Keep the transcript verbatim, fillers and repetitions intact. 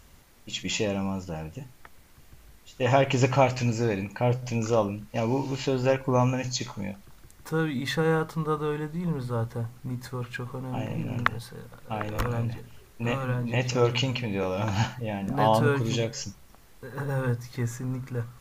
Hiçbir şey yaramaz derdi. İşte herkese kartınızı verin, kartınızı alın. Ya bu, bu sözler kulağımdan hiç çıkmıyor. Tabii iş hayatında da öyle değil mi zaten? Network çok önemli değil Aynen mi öyle. mesela? Aynen öyle. Öğrenci, Ne, öğrenci için. networking mi diyorlar ona? Yani ağını Networking. kuracaksın. Evet, kesinlikle.